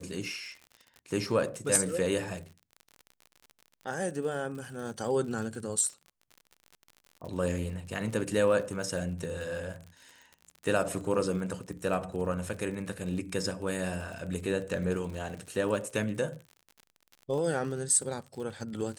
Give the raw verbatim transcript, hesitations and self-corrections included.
تلاقيش تلاقيش وقت بس تعمل فيه بقى اي حاجة. عادي بقى يا عم، احنا اتعودنا على كده اصلا. الله يعينك. يعني انت بتلاقي وقت مثلا ت- تلعب في كورة زي ما انت كنت بتلعب كورة؟ انا فاكر ان انت كان ليك كذا هواية قبل كده بتعملهم، يعني بتلاقي وقت تعمل ده؟ اه يا عم، انا لسه بلعب كورة لحد دلوقتي.